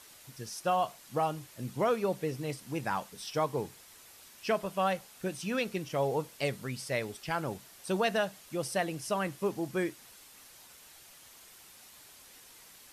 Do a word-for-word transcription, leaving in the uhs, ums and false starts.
to start, run, and grow your business without the struggle. Shopify puts you in control of every sales channel. So whether you're selling signed football boots,